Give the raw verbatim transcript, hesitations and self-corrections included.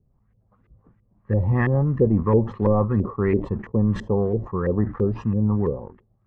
The hand that evokes love and creates a twin soul for every person in the world.